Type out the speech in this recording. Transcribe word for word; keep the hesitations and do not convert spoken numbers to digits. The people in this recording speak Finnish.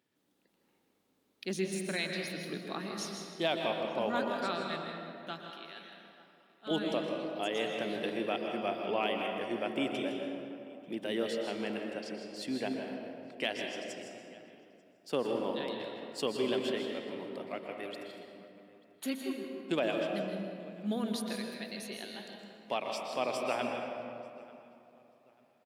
Ja sitten Strangeista tuli pahis. Jääkaappipauha. Rakkauden takia. Mutta, ai että miten hyvä, hyvä laine ja hyvä title. Mitä jos hän menettäisi sydämen käsissä siihen. Se on runoutta. Se on William Shakespeare, mutta rakkaat ihmiset. Hyvä jakso. Monsterit meni siellä. Parasta, parasta tähän